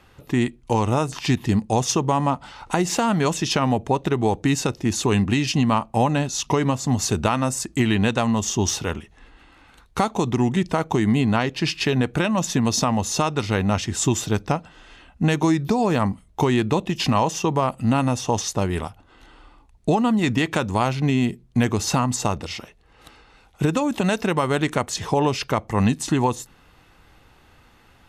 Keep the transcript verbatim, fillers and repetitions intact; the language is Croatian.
o različitim osobama, a i sami osjećamo potrebu opisati svojim bližnjima one s kojima smo se danas ili nedavno susreli. Kako drugi, tako i mi najčešće ne prenosimo samo sadržaj naših susreta, nego i dojam koji je dotična osoba na nas ostavila. On nam je gdjekad važniji nego sam sadržaj. Redovito ne treba velika psihološka pronicljivost